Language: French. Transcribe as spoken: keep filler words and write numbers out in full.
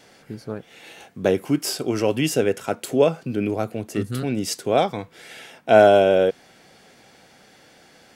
Ouais. Bah écoute, aujourd'hui ça va être à toi de nous raconter mm-hmm. ton histoire. Euh...